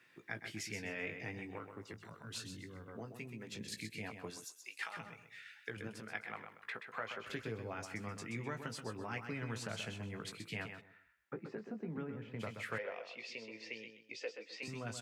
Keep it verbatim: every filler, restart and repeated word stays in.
at P C N A and you work with your partners, and you are, one thing you mentioned at S K U Camp was the economy. There's been some economic pressure, particularly over the last few months. You referenced we're likely in a recession when you were at S K U Camp. But you said something really interesting about the trade-offs. You've seen, we've seen, you said we've seen less